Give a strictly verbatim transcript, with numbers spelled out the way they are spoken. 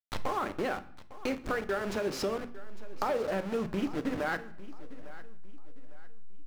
Oh, yeah. If Frank Grimes had a son, I have no beef with him.